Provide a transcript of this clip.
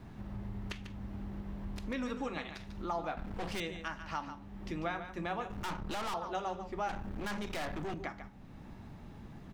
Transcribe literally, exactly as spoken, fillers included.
ไม่รู้จะพูดไงเราแบบโอเคอ่ะทำถึงแม้ถึงแม้ว่าอ่ะแล้วเราแล้วเราก็คิดว่าหน้าที่แกคือผู้กำกับ